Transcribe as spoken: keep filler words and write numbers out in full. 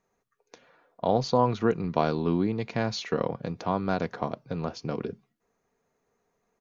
All songs written by Louis Nicastro and Tom Maddicott unless noted.